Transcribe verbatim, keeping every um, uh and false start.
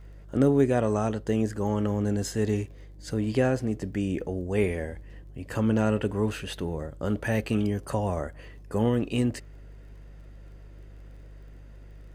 I know we got a lot of things going on in the city, so you guys need to be aware when you're coming out of the grocery store, unpacking your car, going into